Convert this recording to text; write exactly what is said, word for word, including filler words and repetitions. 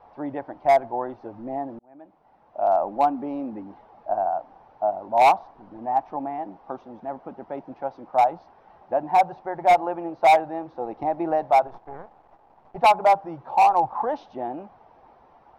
three different categories of men and women. Uh, one being the uh, uh, lost, the natural man, the person who's never put their faith and trust in Christ, doesn't have the Spirit of God living inside of them, so they can't be led by the Spirit. He talked about the carnal Christian,